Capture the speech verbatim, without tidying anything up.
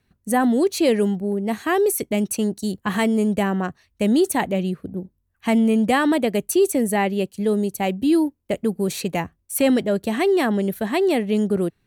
Za mu wuce rumbu na Hamisu ɗan Tinki a hannun dama da mita ɗari huɗu. Hannun dama daga titin Zaria kilomita biyu da ɗigo shida. Sai mu ɗauki hanya mu nufi hanyar Ring Road